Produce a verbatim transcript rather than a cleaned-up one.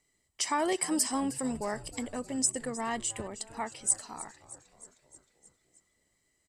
Charlie comes home from work and opens the garage door to park his car.